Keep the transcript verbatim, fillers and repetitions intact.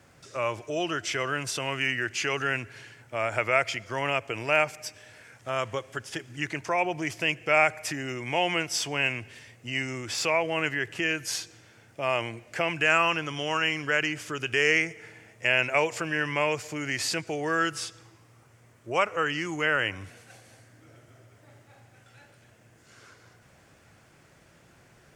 of older children. Some of you, your children uh, have actually grown up and left. Uh, but you can probably think back to moments when you saw one of your kids um, come down in the morning ready for the day, and out from your mouth flew these simple words, "What are you wearing?"